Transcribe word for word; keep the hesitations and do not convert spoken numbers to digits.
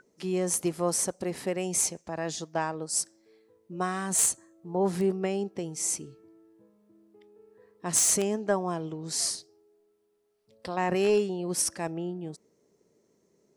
guias de vossa preferência para ajudá-los, mas movimentem-se. Acendam a luz, clareiem os caminhos,